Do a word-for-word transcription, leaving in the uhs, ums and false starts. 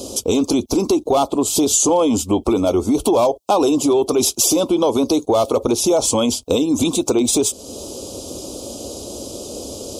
entre trinta e quatro sessões do plenário virtual, além de outras cento e noventa e quatro apreciações em vinte e três sessões.